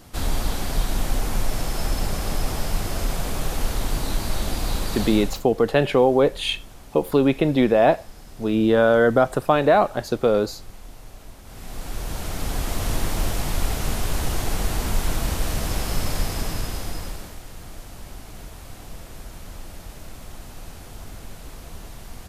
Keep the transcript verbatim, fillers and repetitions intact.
to be its full potential, which hopefully we can do that. We are about to find out, I suppose.